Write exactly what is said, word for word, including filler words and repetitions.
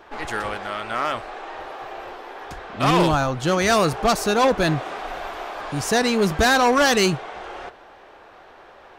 Get your early no, no. Meanwhile, oh. Joey Ellis busted open. He said he was battle ready.